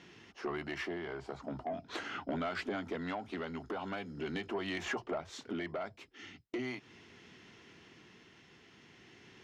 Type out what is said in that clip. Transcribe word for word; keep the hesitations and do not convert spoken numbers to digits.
sur les déchets, ça se comprend. On a acheté un camion qui va nous permettre de nettoyer sur place les bacs et